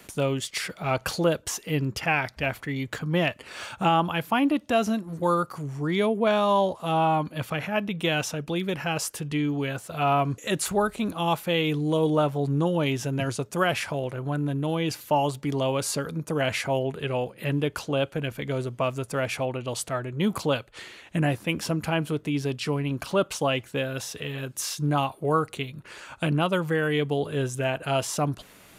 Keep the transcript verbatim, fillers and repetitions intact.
those tr uh, clips intact after you commit. Um, I find it doesn't work real well. Um, if I had to guess, I believe it has to do with um, it's working off a low level noise, and there's a threshold, and when the noise falls below a certain threshold, it'll end a clip, and if it goes above the threshold, it'll start a new clip. And I think sometimes with these adjoining clips like this, it's not working. Another variable is that uh, some